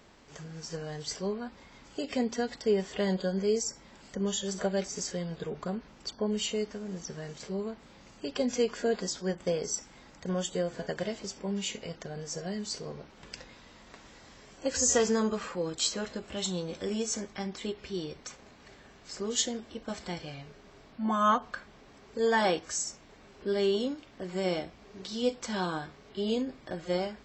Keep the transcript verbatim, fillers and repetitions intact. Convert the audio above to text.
там называем слово. You can talk to your friend on this. Ты можешь разговаривать со своим другом с помощью этого, называем слово. You can take photos with this. Ты можешь делать фотографии с помощью этого, называем слово. Exercise number four. Четвертое упражнение. Listen and repeat. Слушаем и повторяем. Mark likes playing the guitar in the